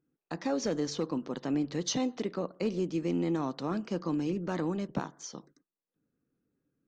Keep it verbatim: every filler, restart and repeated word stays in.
A causa del suo comportamento eccentrico, egli divenne noto anche come il barone pazzo.